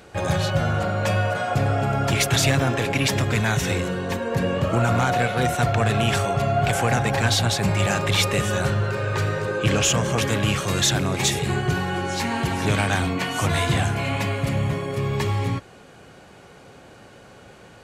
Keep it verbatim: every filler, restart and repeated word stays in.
Y extasiada ante el Cristo que nace, una madre reza por el hijo que fuera de casa sentirá tristeza, y los ojos del hijo de esa noche llorarán con ella.